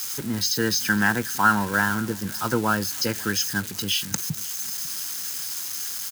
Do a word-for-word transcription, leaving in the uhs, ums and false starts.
Witness to this dramatic final round of an otherwise decorous competition.